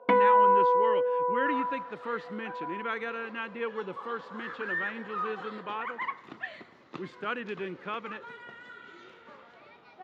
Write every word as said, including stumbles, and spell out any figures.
now in this world. Where do you think the first mention? Anybody got an idea where the first mention of angels is in the Bible? We studied it in covenant.